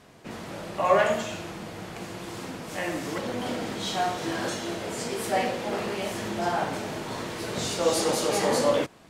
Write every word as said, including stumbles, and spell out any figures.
orange and blue. Sharp now. It's, it's like polyester. So, so, so, so, so.